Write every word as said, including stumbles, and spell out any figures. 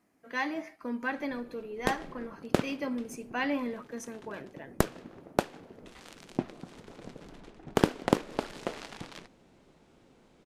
locales comparten autoridad con los distritos municipales en los que se encuentran.